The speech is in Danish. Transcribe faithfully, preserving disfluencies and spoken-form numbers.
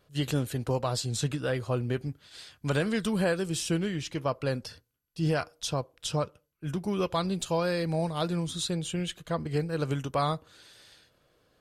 virkeligheden finde på at bare sige, så gider jeg ikke holde med dem. Hvordan ville du have det, hvis Sønderjyske var blandt de her top tolv? Vil du gå ud og brænde din trøje af i morgen og aldrig nogensinde se en Sønderjyske kamp igen, eller vil du bare